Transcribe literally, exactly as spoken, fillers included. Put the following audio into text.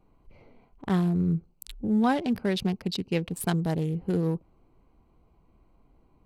Um, what encouragement could you give to somebody who